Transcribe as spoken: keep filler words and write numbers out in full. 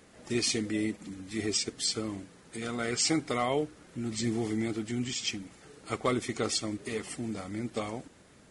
desse ambiente de recepção, ela é central no desenvolvimento de um destino. A qualificação é fundamental,